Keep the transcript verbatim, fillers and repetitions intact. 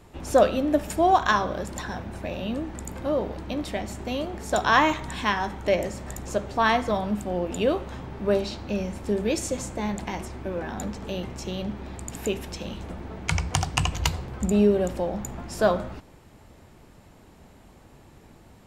So in the four hours time frame, oh, interesting. So I have this supply zone for you, which is the resistance at around eighteen fifty. Beautiful. So